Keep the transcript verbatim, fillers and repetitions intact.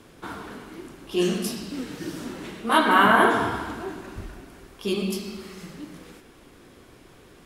Kind. Mama. Kind.